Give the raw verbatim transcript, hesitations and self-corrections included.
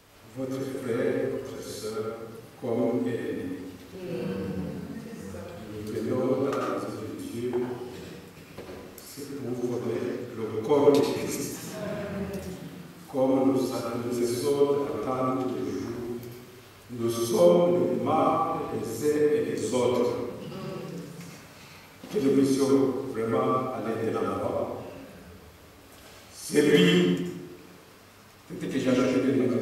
Votre frère, votre sœur, comme elle est née. Nous venons dans la maison de Dieu, c'est pour vous donner le corps de Christ. Comme nous cessons d'attendre de vous, nous sommes les marques les uns et les autres. Que nous puissions vraiment aller de l'avant. C'est lui, peut-être que j'ai ajouté